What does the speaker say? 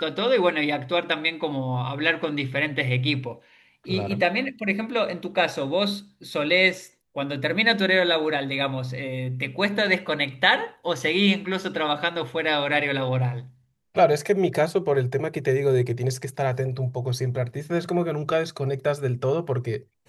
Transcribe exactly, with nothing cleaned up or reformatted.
con todo y bueno, y actuar también como hablar con diferentes equipos. Y, y Claro. también, por ejemplo, en tu caso, vos solés, cuando termina tu horario laboral, digamos, eh, ¿te cuesta desconectar o seguís incluso trabajando fuera de horario laboral? Claro, es que en mi caso, por el tema que te digo de que tienes que estar atento un poco siempre a artistas, es como que nunca desconectas del todo porque